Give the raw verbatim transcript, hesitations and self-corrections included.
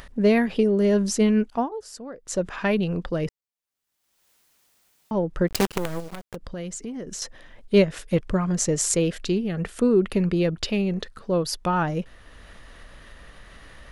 There he lives in all sorts of hiding places. All particular what the place is. If it promises safety and food can be obtained close by,